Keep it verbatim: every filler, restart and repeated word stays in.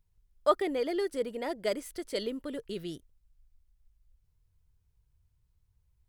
ఒక నెలలో జరిగిన గరిష్ఠ చెల్లింపులు ఇవి.